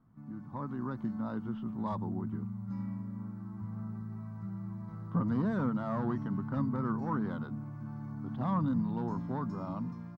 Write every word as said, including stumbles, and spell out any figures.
You'd hardly recognize this as lava, would you? From the air now, we can become better oriented. The town in the lower foreground